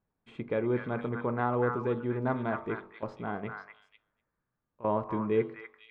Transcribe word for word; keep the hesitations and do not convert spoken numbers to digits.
sikerült, mert amikor nála volt az egy gyűrű, nem merték használni a tündék.